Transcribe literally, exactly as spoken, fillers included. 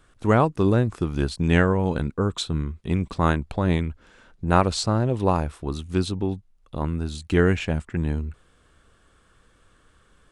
Throughout the length of this narrow and irksome inclined plane, not a sign of life was visible on this garish afternoon.